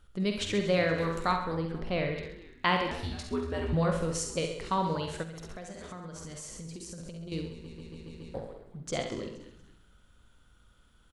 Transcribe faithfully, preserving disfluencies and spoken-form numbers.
The mixture there were properly prepared. Added heat would metamorphose it calmly from its present harmlessness into something new, deadly.